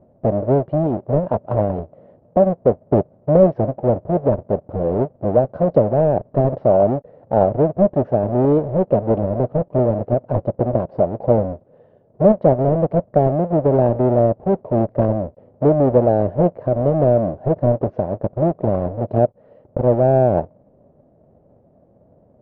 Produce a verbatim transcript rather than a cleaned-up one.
เป็นเรื่องที่น่าอับอายต้องปกปิดไม่สมควรพูดอย่างเปิดเผยหรือว่าเข้าใจว่าการสอนเรื่องเพศศึกษานี้ให้แก่บุตรหลานในครอบครัวนะครับอาจจะเป็นดาบสองคมนอกจากนั้นนะครับการไม่มีเวลาดูแลพูดคุยกันไม่มีเวลาให้คำแนะนำให้คำปรึกษากับลูกหลานนะครับเพราะว่า